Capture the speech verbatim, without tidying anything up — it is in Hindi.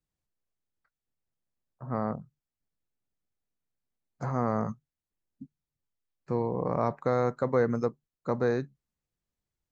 हाँ हाँ। तो आपका कब है, मतलब कब है?